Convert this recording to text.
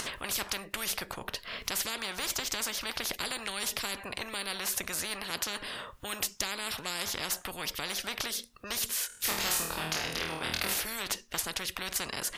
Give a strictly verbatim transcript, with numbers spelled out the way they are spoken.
Und ich habe dann durchgeguckt. Das war mir wichtig, dass ich wirklich alle Neuigkeiten in meiner Liste gesehen hatte und danach war ich erst beruhigt, weil ich wirklich nichts verpassen konnte in dem Moment, gefühlt, was natürlich Blödsinn ist.